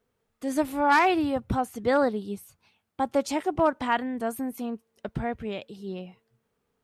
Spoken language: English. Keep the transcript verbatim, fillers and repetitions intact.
There's a variety of possibilities, but the checkerboard pattern doesn't seem appropriate here.